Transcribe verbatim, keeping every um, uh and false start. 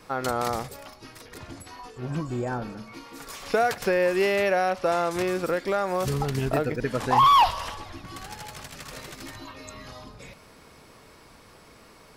Ana. Diablo. Si accedieras a mis reclamos. No, un minutito, okay. Que te pasé.